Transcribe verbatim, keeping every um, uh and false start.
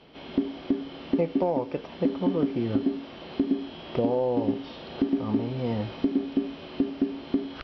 Hey, Ball, get the heck over here. Balls. Come in.